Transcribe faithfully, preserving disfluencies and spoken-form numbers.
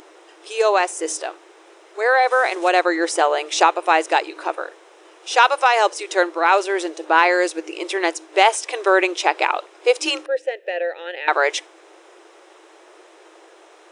P O S system. Wherever and whatever you're selling, Shopify's got you covered. Shopify helps you turn browsers into buyers with the internet's best converting checkout. fifteen percent better on average.